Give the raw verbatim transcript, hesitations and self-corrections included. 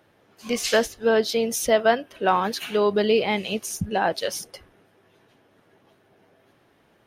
This was Virgin's seventh launch globally and its largest.